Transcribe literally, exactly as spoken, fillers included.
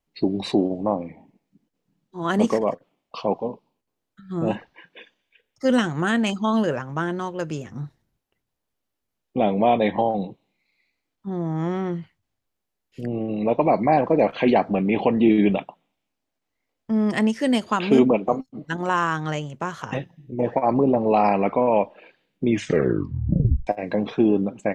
สูงสูงหน่อยอ๋ออันนี้คือแล้วก็แบบเขาก็อ๋อนะคือหลังบ้านในห้องหรือหลังบ้านนอกระเบียงหลังบ้านในห้องอ๋ออืมแล้วก็แบบแม่มันก็จะขยับเหมือนมีคนยืนอ่ะอืมอันนี้คือในความมืดคือเหมือนกับลางๆอะไรอย่างงี้ป่ะคะในในความมืดลางๆแล้วก็มีแสงกลางคืนแส